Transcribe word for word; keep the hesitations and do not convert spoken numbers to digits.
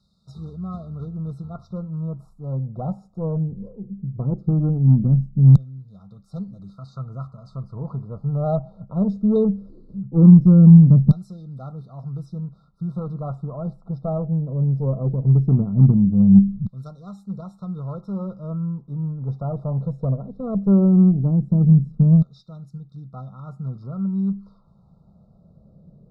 Immer in regelmäßigen Abständen jetzt äh, Gastbeiträge ähm, und Gasten, ja, Dozenten hätte ich fast schon gesagt, da ist schon zu hoch gegriffen, äh, einspielen und ähm, das Ganze eben dadurch auch ein bisschen vielfältiger für euch gestalten und äh, euch auch ein bisschen mehr einbinden wollen. Unseren ersten Gast haben wir heute ähm, in Gestalt von Christian Reichert, äh, seines Zeichens Vorstandsmitglied bei Arsenal Germany.